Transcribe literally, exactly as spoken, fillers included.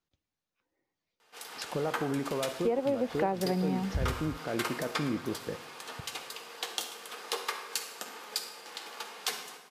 Первые высказывания.